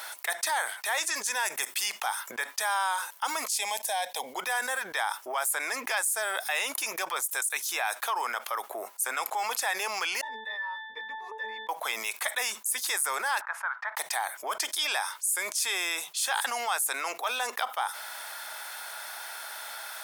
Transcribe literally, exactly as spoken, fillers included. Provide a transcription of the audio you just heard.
Qatar ta yi jinjina ga FIFA da ta amince mata ta gudanar da wasannin gasar a yankin gabas ta tsakiya karo na farko. Sannan kuma mutane miliyan ɗaya da dubu ɗari bakwai ne kaɗai suke zaune a ƙasar ta Qatar. Watakila sun ce sha'anin wasannin ƙwallon ƙafa